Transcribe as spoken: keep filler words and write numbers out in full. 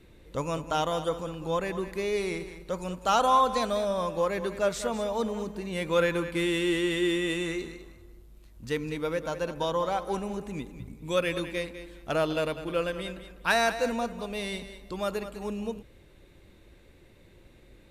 তখন তারাও যখন ঘরে ঢুকে তখন তারাও যেন ঘরে ঢুকার সময় অনুমতি নিয়ে ঘরে ঢুকে, যেমনি ভাবে তাদের বড়রা অনুমতি নিয়ে ঘরে ঢুকে। আর আল্লাহ রাব্বুল আলামিন আয়াতের মাধ্যমে তোমাদেরকে উন্মুক্ত